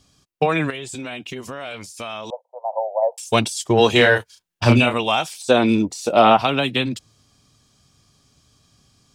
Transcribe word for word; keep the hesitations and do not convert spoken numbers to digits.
Born and raised in Vancouver. I've uh, lived here my whole life. Went to school here. Have never left. And uh, how did I get into